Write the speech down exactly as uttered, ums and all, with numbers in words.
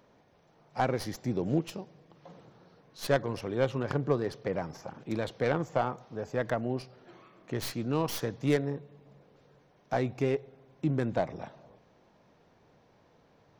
ha resistido mucho, se ha consolidado, es un ejemplo de esperanza. Y la esperanza, decía Camus, que si no se tiene, hay que inventarla.